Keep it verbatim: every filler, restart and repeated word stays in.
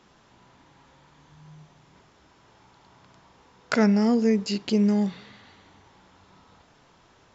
каналы ди кино